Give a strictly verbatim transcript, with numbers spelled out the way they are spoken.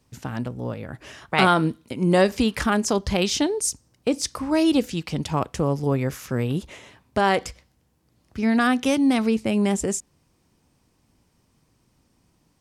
find a lawyer. Right. Um, no fee consultations. It's great if you can talk to a lawyer free, but you're not getting everything necessary.